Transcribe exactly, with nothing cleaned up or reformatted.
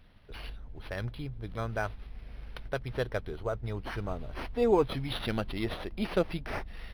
ósemki wygląda. Tapicerka tu jest ładnie utrzymana. Z tyłu oczywiście macie jeszcze Isofix,